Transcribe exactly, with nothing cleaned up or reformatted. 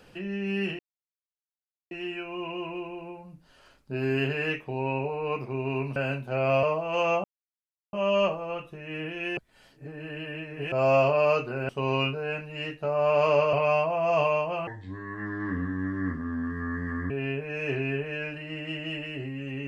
decorum sentati ad solemnitate